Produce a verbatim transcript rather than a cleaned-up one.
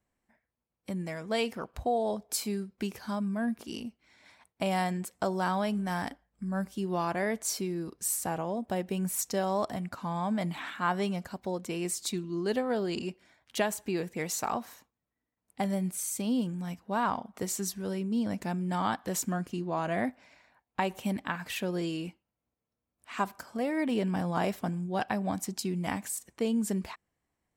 in their lake or pool to become murky, and allowing that murky water to settle by being still and calm and having a couple of days to literally just be with yourself. And then seeing like, wow, this is really me. Like, I'm not this murky water. I can actually have clarity in my life on what I want to do next, things and